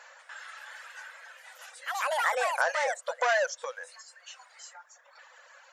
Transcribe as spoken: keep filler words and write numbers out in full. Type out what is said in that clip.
Але, тупая, что ли?